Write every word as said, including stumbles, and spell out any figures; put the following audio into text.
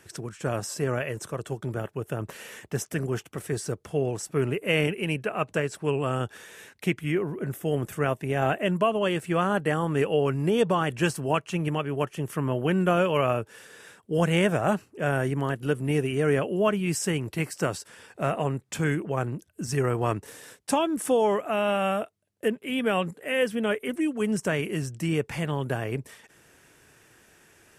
Which uh, Sarah and Scott are talking about with um, distinguished Professor Paul Spoonley. And any updates will uh, keep you informed throughout the hour. And by the way, if you are down there or nearby just watching, you might be watching from a window or a whatever, uh, you might live near the area. What are you seeing? Text us uh, on two one zero one. Time for uh, an email. As we know, every Wednesday is Dear Panel Day.